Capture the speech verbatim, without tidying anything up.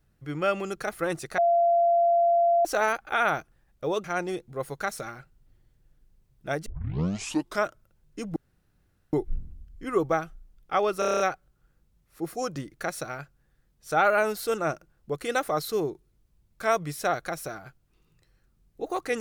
Biman mu no ka French kasa a ɛwɔ ha ne Brɔfo kasa. Na so ka Igbo, Yoruba, Awusa, Fulfulde kasa. Saa ara nso na Burkina Faso ka Bisa kasa. Wokɔ Kenya